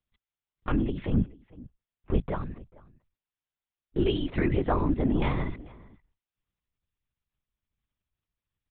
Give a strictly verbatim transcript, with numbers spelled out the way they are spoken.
I'm leaving. We're done. Lee threw his arms in the air.